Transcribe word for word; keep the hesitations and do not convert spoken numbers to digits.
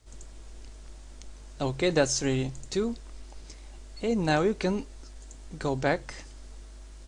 Okay, that's ready too. And now you can go back